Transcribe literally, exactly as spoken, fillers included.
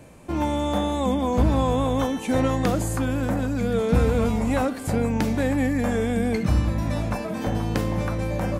Kör olasın, yaktın beni.